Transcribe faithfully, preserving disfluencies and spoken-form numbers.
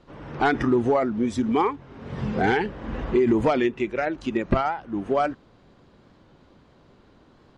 entre le voile musulman hein, et le voile intégral qui n'est pas le voile